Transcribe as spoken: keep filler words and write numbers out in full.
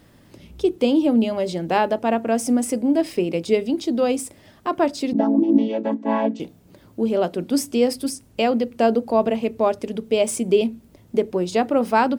que tem reunião agendada para a próxima segunda-feira, dia vinte e dois, a partir da uma e meia da tarde. O relator dos textos é o deputado Cobra, repórter do P S D. Depois de aprovado